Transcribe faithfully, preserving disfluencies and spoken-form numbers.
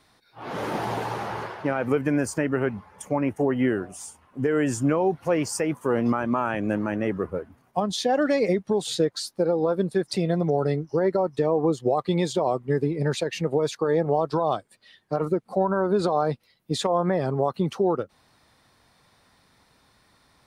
You know, I've lived in this neighborhood twenty-four years. There is no place safer in my mind than my neighborhood. On Saturday, April sixth at eleven fifteen in the morning, Greg Audell was walking his dog near the intersection of West Gray and Waugh Drive. Out of the corner of his eye, he saw a man walking toward him.